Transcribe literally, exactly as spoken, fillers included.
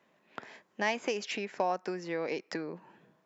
nine six three four two zero eight two